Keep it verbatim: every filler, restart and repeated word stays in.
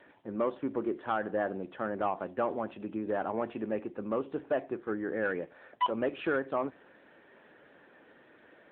And most people get tired of that and they turn it off. I don't want you to do that. I want you to make it the most effective for your area. So make sure it's on.